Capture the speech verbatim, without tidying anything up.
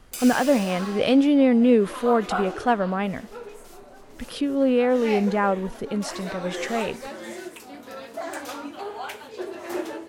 On the other hand, the engineer knew Ford to be a clever miner, peculiarly endowed with the instinct of his trade.